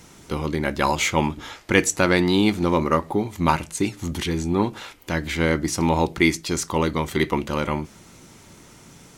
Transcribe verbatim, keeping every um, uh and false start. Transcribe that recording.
dohodli na ďalšom predstavení v novom roku, v marci, v březnu, takže by som mohol prísť s kolegom Filipom Tellerom.